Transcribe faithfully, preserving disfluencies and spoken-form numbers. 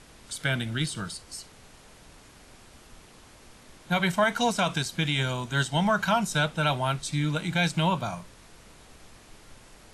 expanding resources. Now, before I close out this video, there's one more concept that I want to let you guys know about.